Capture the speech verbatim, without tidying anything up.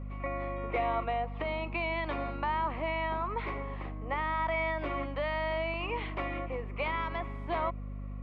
Got me thinking about him night and day. He's got me so